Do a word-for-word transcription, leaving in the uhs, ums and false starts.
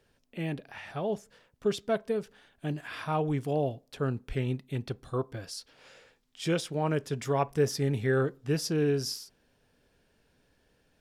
and health perspective, and how we've all turned pain into purpose. Just wanted to drop this in here. This is